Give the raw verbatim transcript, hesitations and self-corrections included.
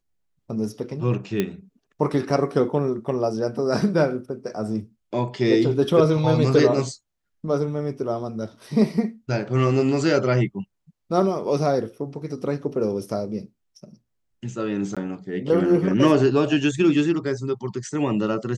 cuando es pequeño. ¿Por qué? Porque el carro quedó con, con las llantas de, de al frente, así. Ok, De hecho, de hecho va a pero ser un no, meme y no te lo sé, no, va, s- va a ser un meme y te lo va a mandar. dale, pero no, no, no sería trágico. No, no, o sea, a ver, fue un poquito trágico, pero está bien. O sea, Está bien, está bien, ok, qué yo, bueno, yo qué creo bueno. que No, es- no, yo, yo sí, creo- yo sí creo que es un deporte extremo andar a